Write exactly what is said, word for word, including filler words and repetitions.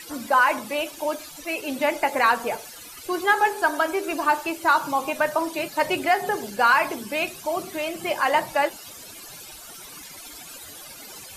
Guard break coach से engine टकरा गया। सूचना पर संबंधित विभाग के स्टाफ मौके पर पहुंचे। क्षतिग्रस्त गार्ड ब्रेक को ट्रेन से अलग कर